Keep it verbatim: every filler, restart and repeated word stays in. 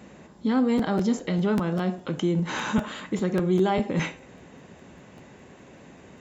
ya man I will just enjoy my life again it's like a relive eh